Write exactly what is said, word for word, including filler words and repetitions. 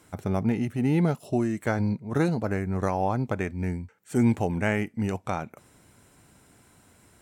สำหรับใน อี พี นี้มาคุยกันเรื่องประเด็นร้อนประเด็นหนึ่งซึ่งผมได้มีโอกาส